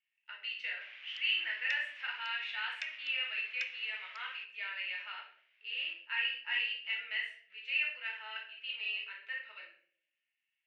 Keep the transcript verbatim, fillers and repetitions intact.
अपि च श्रीनगरस्थः शासकीयवैद्यकीयमहाविद्यालयः ए I I M S विजयपुरः इति मे अन्तर्भवन्ति।